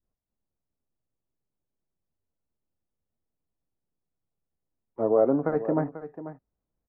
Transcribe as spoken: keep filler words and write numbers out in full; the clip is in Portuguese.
Agora não vai ter mais.